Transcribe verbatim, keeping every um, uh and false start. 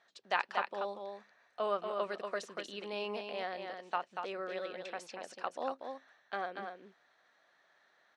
that couple over, over the course of the evening and thought that they were really interesting as a couple. Um,